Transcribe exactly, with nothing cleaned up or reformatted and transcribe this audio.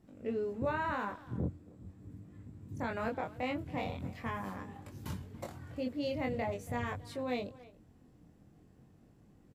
หรือว่าสาวน้อยปะแป้งแผลงค่ะพี่ๆท่านใดทราบช่วย